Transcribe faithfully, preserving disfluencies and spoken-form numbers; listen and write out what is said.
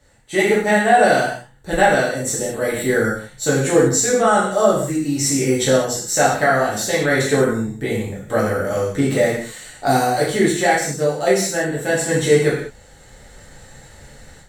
Jacob Panetta, Panetta incident right here. So Jordan Subban of the E C H L's South Carolina Stingrays, Jordan being brother of P K, uh, accused Jacksonville Icemen defenseman Jacob